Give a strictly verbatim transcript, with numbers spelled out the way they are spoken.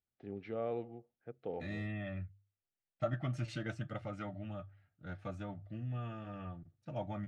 Tem um diálogo, retorna. É, sabe quando você chega assim para fazer alguma, é, fazer alguma, sei lá, alguma